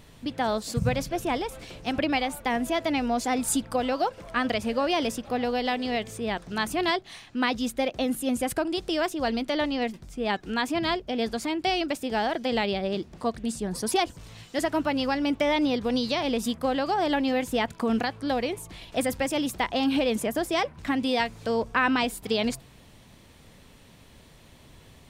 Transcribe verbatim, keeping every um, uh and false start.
Invitados súper especiales. En primera instancia tenemos al psicólogo Andrés Segovia, él es psicólogo de la Universidad Nacional, magíster en Ciencias Cognitivas, igualmente de la Universidad Nacional, él es docente e investigador del área de cognición social. Nos acompaña igualmente Daniel Bonilla, él es psicólogo de la Universidad Konrad Lorenz, es especialista en gerencia social, candidato a maestría en estudios